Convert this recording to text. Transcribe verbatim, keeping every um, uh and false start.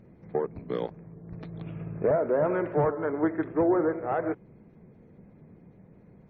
Important, Bill. Yeah, damn important, and we could go with it. I just...